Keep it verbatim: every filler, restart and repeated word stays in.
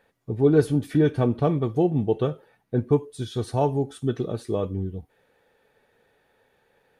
Obwohl es mit viel Tamtam beworben wurde, entpuppt sich das Haarwuchsmittel als Ladenhüter.